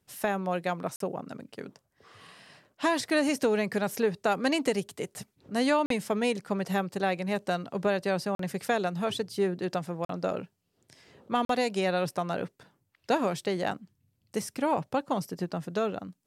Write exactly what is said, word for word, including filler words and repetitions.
fem år gamla son. Nej men gud. Här skulle historien kunna sluta, men inte riktigt. När jag och min familj kommit hem till lägenheten och börjat göra sig ordning för kvällen hörs ett ljud utanför våran dörr. Mamma reagerar och stannar upp. Då hörs det igen. Det skrapar konstigt utanför dörren.